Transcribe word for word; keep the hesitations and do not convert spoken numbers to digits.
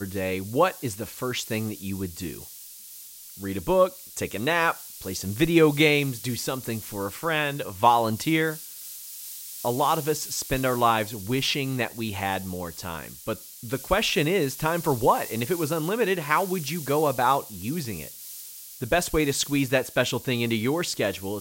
day, what is the first thing that you would do? Read a book, take a nap, play some video games, do something for a friend, volunteer. A lot of us spend our lives wishing that we had more time. But the question is, time for what? And if it was unlimited, how would you go about using it? The best way to squeeze that special thing into your schedule